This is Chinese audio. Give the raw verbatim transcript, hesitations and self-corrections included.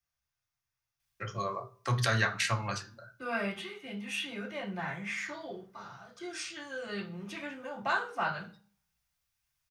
适合了，都比较养生了，现在。对，这一点就是有点难受吧，就是，嗯，这个是没有办法的。